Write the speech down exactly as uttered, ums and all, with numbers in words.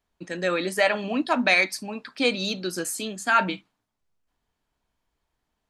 entendeu? Eles eram muito abertos, muito queridos, assim, sabe?